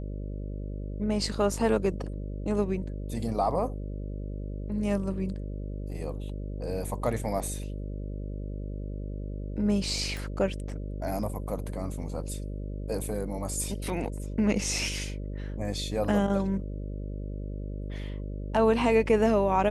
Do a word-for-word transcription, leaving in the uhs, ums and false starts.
ماشي خلاص، حلوة جدا. يلا بينا. تيجي نلعبها. يلا بينا. يلا. آه، فكري في ممثل. ماشي فكرت. آه، انا فكرت كمان في مسلسل. آه، في ممثل. في م... ماشي. ماشي يلا ابدأ. أم... أول حاجة كده، هو عربي؟